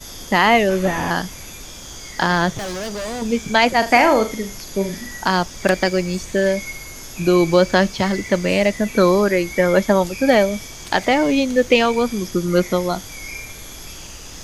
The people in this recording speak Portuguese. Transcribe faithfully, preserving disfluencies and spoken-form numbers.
Cyrus, a, a Selena Gomez, mas até outros, tipo, a protagonista do Boa Sorte Charlie também era cantora, então eu gostava muito dela. Até hoje ainda tem algumas músicas no meu celular.